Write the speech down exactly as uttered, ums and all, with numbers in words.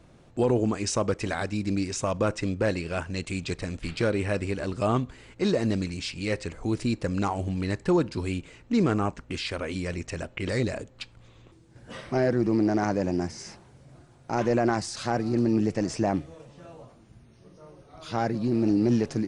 ورغم إصابة العديد بإصابات بالغة نتيجة انفجار هذه الألغام، إلا أن ميليشيات الحوثي تمنعهم من التوجه لمناطق الشرعية لتلقي العلاج. ما يريدوا مننا هذه الناس، هذه الناس خارجين من ملة الإسلام، خارجين من ملة